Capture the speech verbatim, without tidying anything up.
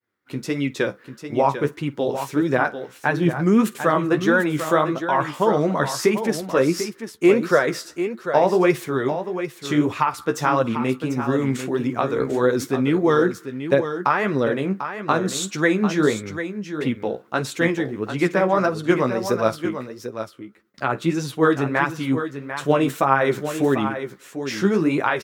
continue to continue walk to with people walk through with that people through as we've that. moved from the journey from, from the journey our home, from our, our safest home, place, our safest place in Christ, in Christ, all the way through, all the way through to hospitality, to making hospitality, room making for the other, or as the, the new word the new that word I am learning, I am learning unstrangering, unstrangering people. Unstrangering people. Did you get that one? That was a good one that you said last week. That you said last week. Uh, Jesus' words in Matthew twenty-five forty. Truly, I